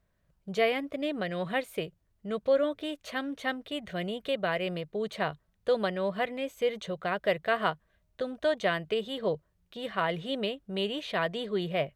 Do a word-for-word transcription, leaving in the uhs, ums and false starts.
जयंत ने मनोहर से, नूपुरों की छम छम की ध्वनि के बारे में पूछा, तो मनोहर ने सिर झुकाकर कहा, तुम तो जानते ही हो, कि हाल ही में मेरी शादी हुई है.